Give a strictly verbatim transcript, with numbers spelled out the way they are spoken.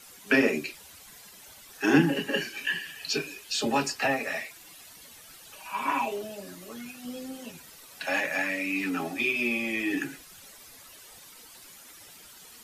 Big. Huh? so, so what's Tai Ai? Tai Ai, you know, he...